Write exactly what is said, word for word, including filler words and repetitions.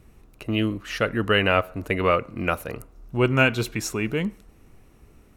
Can you shut your brain off and think about nothing? Wouldn't that just be sleeping?